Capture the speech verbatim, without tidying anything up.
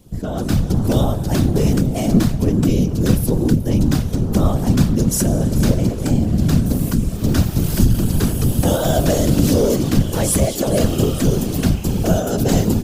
Có, có anh bên em, quên đi người phụ tình. Có anh đừng sợ dễ em. Ở bên người, ai sẽ cho em nụ cười. Ở bên